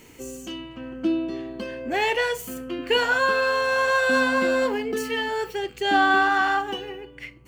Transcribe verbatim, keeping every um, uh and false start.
Let us go into the dark.